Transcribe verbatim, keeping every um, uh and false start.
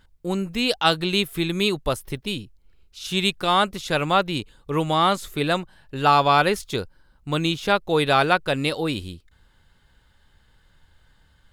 उं'दी अगली फिल्मी उपस्थिति श्रीकांत शर्मा दी रोमांस फिल्म लावारिस च मनीषा कोइराला कन्नै होई ही।